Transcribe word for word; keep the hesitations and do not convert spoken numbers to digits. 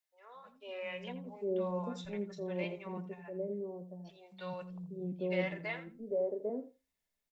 legno, che che Che, che appunto sono in questo appunto sono in legno, questo cioè legno, cioè, tinto di di tinto verde, di, di verde,